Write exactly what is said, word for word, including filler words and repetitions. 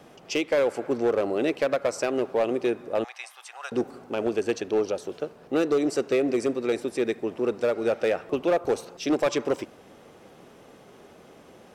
Cei care au făcut vor rămâne, chiar dacă înseamnă că anumite, anumite instituții nu reduc mai mult de zece douăzeci la sută. Noi dorim să tăiem, de exemplu, de la instituție de cultură de dragul de a tăia. Cultura costă și nu face profit.